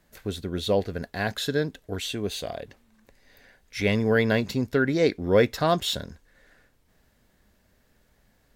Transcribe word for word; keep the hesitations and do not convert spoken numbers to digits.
was the result of an accident or suicide. January nineteen thirty-eight, Roy Thompson.